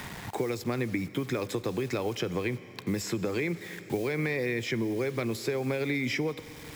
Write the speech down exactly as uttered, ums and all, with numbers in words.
כל הזמן הם בעיתות לארצות הברית להראות שהדברים מסודרים. גורם שמעורה בנושא אומר לי, אישור